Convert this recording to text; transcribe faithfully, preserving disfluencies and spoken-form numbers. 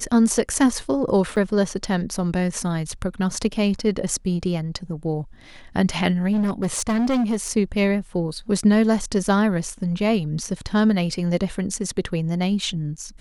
Unsuccessful or frivolous attempts on both sides prognosticated a speedy end to the war, and Henry, notwithstanding his superior force, was no less desirous than James of terminating the differences between the nations.